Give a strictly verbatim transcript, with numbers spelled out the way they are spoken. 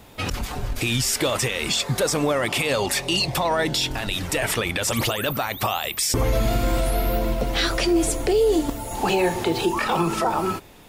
He's Scottish, doesn't wear a kilt, eat porridge, and he definitely doesn't play the bagpipes. How can this be? Where did he come from?